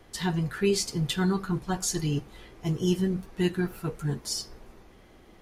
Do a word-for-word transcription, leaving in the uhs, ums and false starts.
have increased internal complexity and even bigger footprints.